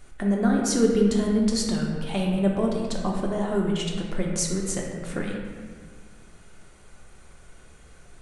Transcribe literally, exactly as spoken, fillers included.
And the knights who had been turned into stone came in a body to offer their homage to the prince who had set them free.